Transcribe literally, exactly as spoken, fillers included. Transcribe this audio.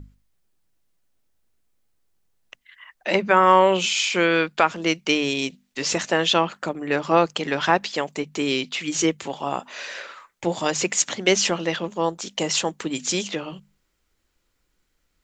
Eh ben, je parlais des, de certains genres comme le rock et le rap qui ont été utilisés pour, euh, pour euh, s'exprimer sur les revendications politiques.